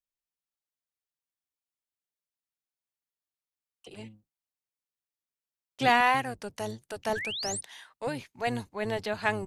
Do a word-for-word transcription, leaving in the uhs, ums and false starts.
Claro, total, total, total. Uy, bueno, bueno, Johan,